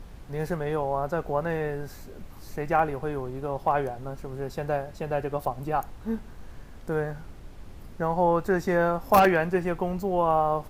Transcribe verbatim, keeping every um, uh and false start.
肯定是没有啊，在国内谁家里会有一个花园呢？是不是？现在现在这个房价，对，然后这些花园这些工作啊，